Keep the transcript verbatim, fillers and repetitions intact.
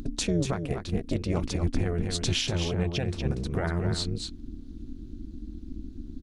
too ragged and idiotic appearance to show in a gentleman's grounds.